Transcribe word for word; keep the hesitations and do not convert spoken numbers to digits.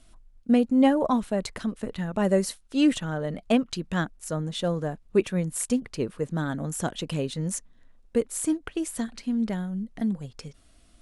made no offer to comfort her by those futile and empty pats on the shoulder which were instinctive with man on such occasions, but simply sat him down and waited.